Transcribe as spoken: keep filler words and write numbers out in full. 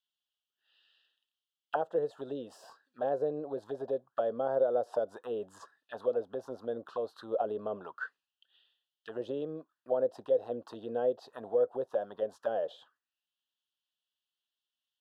After his release, Mazen was visited by Maher al-Assad's aides, as well as businessmen close to Ali Mamluk. The regime wanted to get him to unite and work with them against Daesh.